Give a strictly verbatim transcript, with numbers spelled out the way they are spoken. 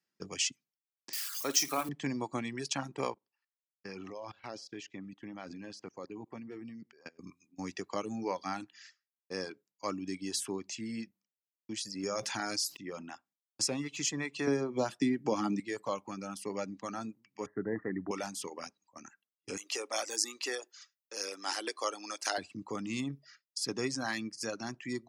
باشیم. حالا چیکار میتونیم بکنیم؟ یه چند تا راه هستش که میتونیم از اینا استفاده بکنیم ببینیم محیط کارمون واقعا آلودگی صوتی توش زیاد هست یا نه. مثلا یکیش اینه که وقتی با همدیگه کارکنان دارن صحبت میکنن با صدای خیلی بلند صحبت میکنن، یا اینکه بعد از اینکه محل کارمون رو ترک میکنیم صدای زنگ زدن توی